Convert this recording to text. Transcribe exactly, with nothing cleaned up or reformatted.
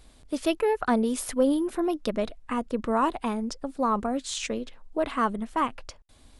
The figure of Undy swinging from a gibbet at the broad end of Lombard Street would have an effect.